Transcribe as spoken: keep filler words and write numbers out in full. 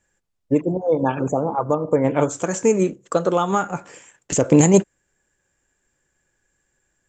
Gitu nih. Nah, misalnya abang pengen, oh, stres nih di kantor lama, ah, bisa pindah nih